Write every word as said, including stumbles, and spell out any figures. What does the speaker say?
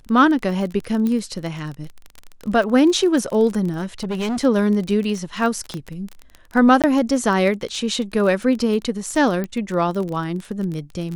Monica had become used to the habit. But when she was old enough to begin to learn the duties of housekeeping, her mother had desired that she should go every day to the cellar to draw the wine for the midday